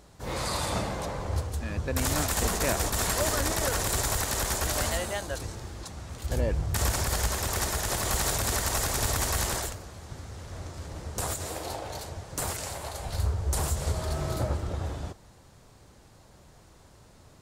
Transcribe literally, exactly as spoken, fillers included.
එතන ඉන්න සෙට් එක. එහරට යන්න අපි. එහරට.